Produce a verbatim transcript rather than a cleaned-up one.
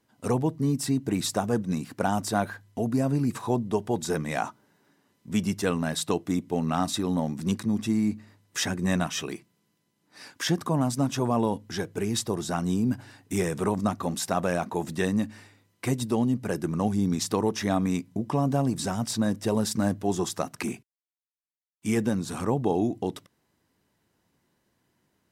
Robotníci pri stavebných prácach objavili vchod do podzemia. Viditeľné stopy po násilnom vniknutí však nenašli. Všetko naznačovalo, že priestor za ním je v rovnakom stave ako v deň, keď doň pred mnohými storočiami ukladali vzácne telesné pozostatky. Jeden z hrobov od